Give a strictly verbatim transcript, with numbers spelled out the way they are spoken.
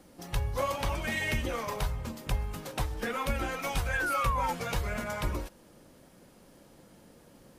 Como un niño, quiero ver la luz del sol cuando es verano.